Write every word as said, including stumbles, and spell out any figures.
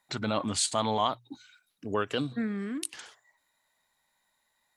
I've been out in the sun a lot, working. Mm-hmm.